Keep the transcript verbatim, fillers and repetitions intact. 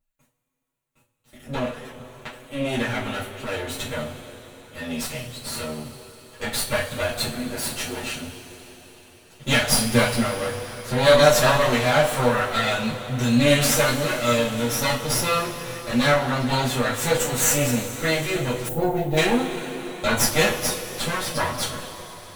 Well, you need to have enough players to go in these games, so expect that to be the situation. Yes, definitely. So well, that's all that we have for um, the news segment of this episode. And now we're going to go into our official season preview. But before we do, let's get to our sponsor.